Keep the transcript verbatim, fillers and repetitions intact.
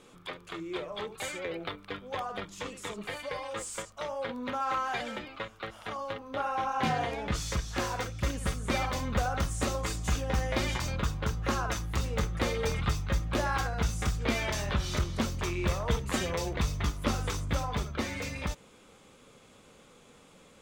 Kyoto, while the jigs unfolds. Oh my, oh my. How the kisses on, but it's so strange. How to feel good, that's strange. Kyoto, first it's gonna be.